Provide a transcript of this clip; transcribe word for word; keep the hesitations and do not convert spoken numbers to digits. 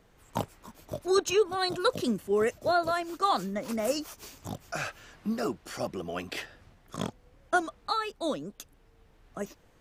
Would you mind looking for it while I'm gone, Nene? Uh, no problem, Oink. Um, I Oink. I